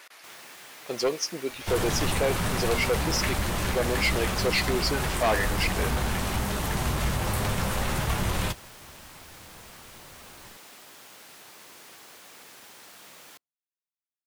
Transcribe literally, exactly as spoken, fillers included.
Ansonsten wird die Verlässlichkeit unserer Statistiken über Menschenrechtsverstöße in Frage gestellt.